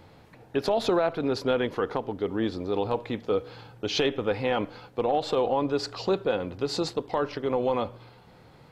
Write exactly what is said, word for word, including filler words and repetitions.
It's also wrapped in this netting for a couple good reasons. It'll help keep the, the shape of the ham, but also on this clip end, this is the part you're going to want to